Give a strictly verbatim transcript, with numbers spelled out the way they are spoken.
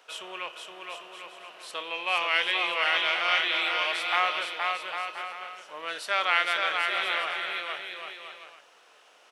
رسوله صلى الله عليه وعلى آله وأصحابه ومن سار على نهجه